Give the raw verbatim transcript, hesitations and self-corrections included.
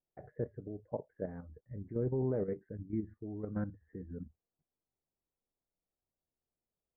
accessible pop sound, enjoyable lyrics and youthful romanticism.